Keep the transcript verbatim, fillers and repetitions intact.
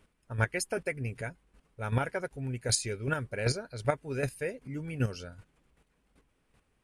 Amb aquesta tècnica, la marca de comunicació d'una empresa es va poder fer lluminosa.